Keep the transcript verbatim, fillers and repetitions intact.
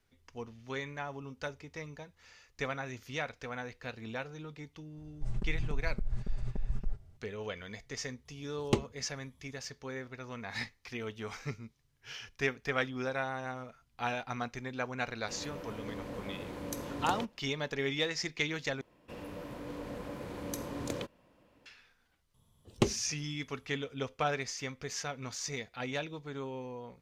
por buena voluntad que tengan, te van a desviar, te van a descarrilar de lo que tú quieres lograr. Pero bueno, en este sentido, esa mentira se puede perdonar, creo yo. Te, te va a ayudar a, a, a mantener la buena relación, por lo menos, con ellos. Aunque me atrevería a decir que ellos ya lo... Sí, porque lo- los padres siempre saben, no sé, hay algo, pero